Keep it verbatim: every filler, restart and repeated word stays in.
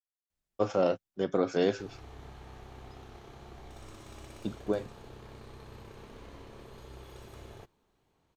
cosas, de procesos. Y bueno,